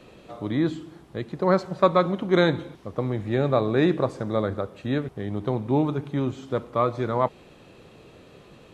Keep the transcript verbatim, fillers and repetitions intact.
Por isso, é que tem uma responsabilidade muito grande. Nós estamos enviando a lei para a Assembleia Legislativa e não tenho dúvida que os deputados irão